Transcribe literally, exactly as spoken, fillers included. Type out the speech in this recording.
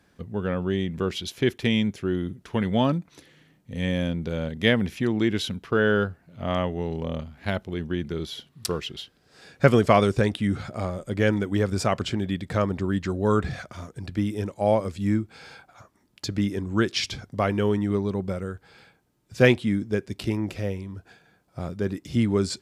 We're going to read verses fifteen through twenty-one. And uh, Gavin, if you'll lead us in prayer, I will uh, happily read those verses. Heavenly Father, thank you uh, again that we have this opportunity to come and to read your word uh, and to be in awe of you, uh, to be enriched by knowing you a little better. Thank you that the King came, uh, that he was